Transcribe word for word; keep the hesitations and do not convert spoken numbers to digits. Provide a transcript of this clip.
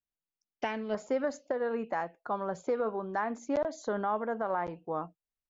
Tant la seva esterilitat com la seva abundància són obra de l'aigua.